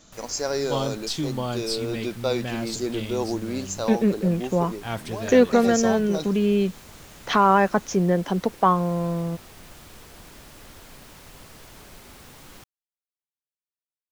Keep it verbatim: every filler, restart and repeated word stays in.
En sérieux, hein, le fait de ne pas utiliser le beurre ou l'huile, ça rend que la bouffe 좋아. 그 그러면은 우리 다 같이 있는 단톡방